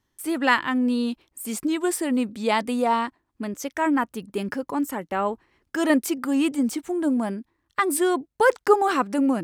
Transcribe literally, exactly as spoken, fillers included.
जेब्ला आंनि जिस्नि बोसोरनि बियादैआ मोनसे कार्नाटिक देंखो कन्सार्टआव गोरोन्थि गैयै दिन्थिफुंदोंमोन, आं जोबोद गोमोहाबदोंमोन!